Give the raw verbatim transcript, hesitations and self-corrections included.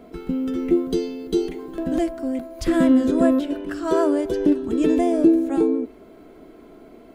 Liquid time is what you call it when you live from